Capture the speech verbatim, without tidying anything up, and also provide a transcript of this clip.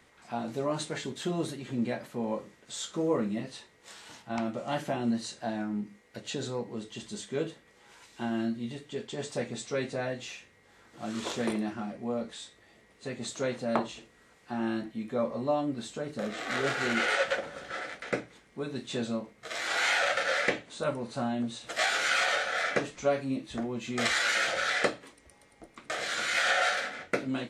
Uh, there are special tools that you can get for scoring it, uh, but I found that um, a chisel was just as good. And you just, just, just take a straight edge. I'll just show you now how it works. Take a straight edge and you go along the straight edge with the, with the chisel several times, just dragging it towards you to make